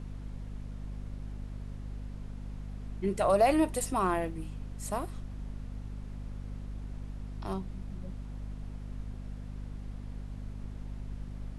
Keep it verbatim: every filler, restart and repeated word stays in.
انت قليل ما بتسمع عربي صح؟ اه.